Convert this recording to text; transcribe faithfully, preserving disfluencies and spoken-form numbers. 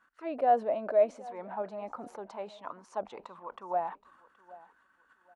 Three girls were in Grace's room holding a consultation on the subject of what to wear.